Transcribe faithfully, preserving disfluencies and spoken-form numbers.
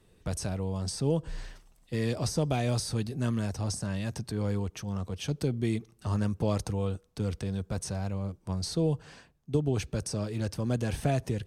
pecáról van szó. A szabály az, hogy nem lehet használni etetőhajót, csónakot, stb., hanem partról történő pecáról van szó. Dobós peca, illetve a meder feltér